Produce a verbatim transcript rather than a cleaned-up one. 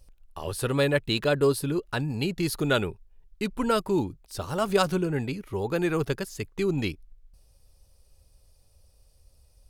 అవసరమైన టీకా డోసులు అన్నీ తీసుకున్నాను. ఇప్పుడు నాకు చాలా వ్యాధుల నుండి రోగనిరోధక శక్తి ఉంది.